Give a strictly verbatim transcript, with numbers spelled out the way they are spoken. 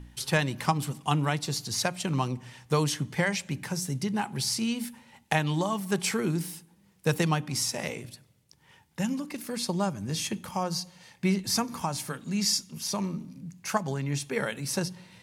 Verse ten, he comes with unrighteous deception among those who perish because they did not receive and love the truth that they might be saved. Then look at verse eleven. This should cause be some cause for at least some trouble in your spirit. He says,